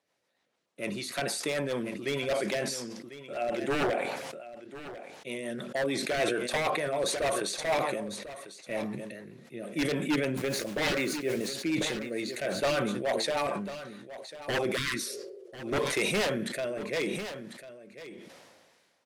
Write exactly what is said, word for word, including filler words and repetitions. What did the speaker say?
and he's kind of standing, leaning up against uh, the doorway. And all these guys are talking, all this stuff is talking, and, and, and you know, even even Vince Lombardi's giving his speech, and he's kind of done, he walks out, and all the guys look to him, kind of like, hey, him, kind of like, hey,